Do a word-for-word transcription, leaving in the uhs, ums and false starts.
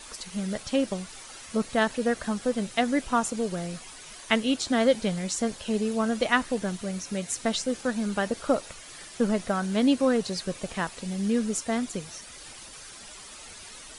to him at table, looked after their comfort in every possible way, and each night at dinner sent Katy one of the apple dumplings made specially for him by the cook, who had gone many voyages with the captain and knew his fancies.